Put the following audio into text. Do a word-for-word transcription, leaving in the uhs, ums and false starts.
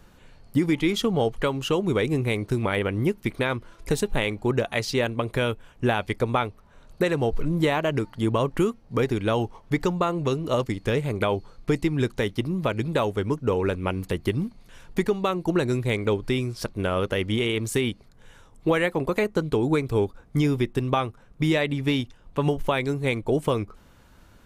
Giữ vị trí số một trong số mười bảy ngân hàng thương mại mạnh nhất Việt Nam theo xếp hạng của The Asian Banker là Vietcombank. Đây là một đánh giá đã được dự báo trước bởi từ lâu, Vietcombank vẫn ở vị thế hàng đầu về tiềm lực tài chính và đứng đầu về mức độ lành mạnh tài chính. Vietcombank cũng là ngân hàng đầu tiên sạch nợ tại vê a em xê. Ngoài ra còn có các tên tuổi quen thuộc như Vietinbank, bê i đê vê và một vài ngân hàng cổ phần.